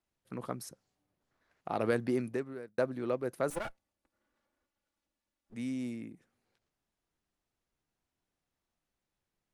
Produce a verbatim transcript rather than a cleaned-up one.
ألفين وخمسة. عربية البي ام دبليو دبليو الابيض فازرق دي.